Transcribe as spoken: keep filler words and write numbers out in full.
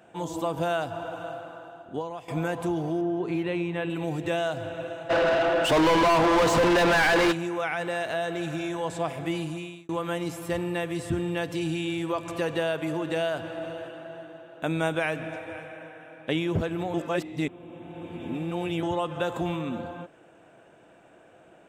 مصطفاه ورحمته إلينا المهداه صلى الله وسلم عليه وعلى آله وصحبه ومن استنى بسنته واقتدى بهداه. أما بعد، أيها المؤمنون ربكم